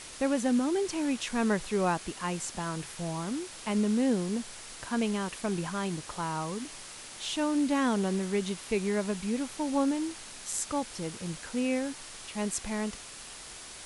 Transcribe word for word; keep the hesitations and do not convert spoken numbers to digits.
There was a momentary tremor throughout the icebound form, and the moon, coming out from behind a cloud, shone down on the rigid figure of a beautiful woman, sculpted in clear, transparent